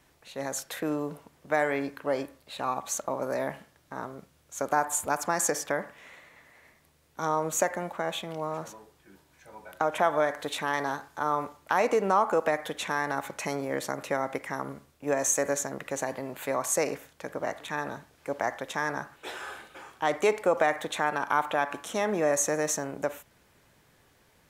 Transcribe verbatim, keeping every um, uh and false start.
She has two very great shops over there. Um, so that's, that's my sister. Um, second question was? Travel back. I'll travel back to China. Um, I did not go back to China for ten years until I became U S citizen because I didn't feel safe to go back to China, go back to China. I did go back to China after I became U S citizen. The